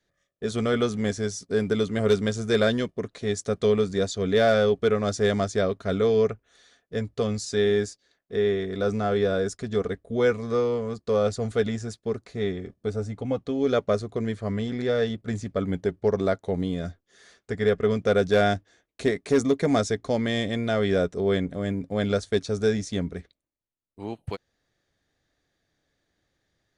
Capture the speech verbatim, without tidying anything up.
Es uno de los meses, eh, de los mejores meses del año porque está todos los días soleado, pero no hace demasiado calor. Entonces, eh, las navidades que yo recuerdo, todas son felices porque, pues así como tú, la paso con mi familia y principalmente por la comida. Te quería preguntar allá, ¿qué, qué es lo que más se come en Navidad o en, o en, o en las fechas de diciembre? Uh, pues